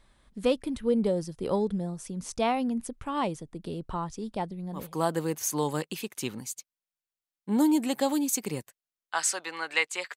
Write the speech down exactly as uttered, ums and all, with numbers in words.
Vacant windows of the old mill seem staring in surprise at the gay party gathering on the... Вкладывает в слово эффективность. Но ни для кого не секрет, особенно для тех,